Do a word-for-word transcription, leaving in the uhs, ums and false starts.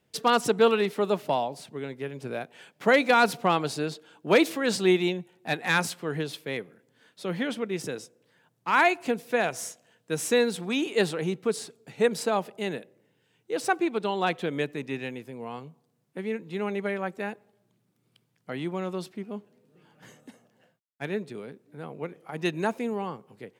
responsibility for the faults. We're going to get into that. Pray God's promises, wait for his leading, and ask for his favor. So here's what he says. I confess the sins we Israel, he puts himself in it. You know, some people don't like to admit they did anything wrong. Have you, do you know anybody like that? Are you one of those people? I didn't do it. No, what, I did nothing wrong. Okay.